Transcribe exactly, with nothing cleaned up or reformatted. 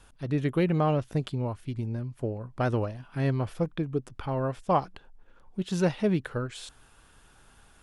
I did a great amount of thinking while feeding them, for, by the way, I am afflicted with the power of thought, which is a heavy curse.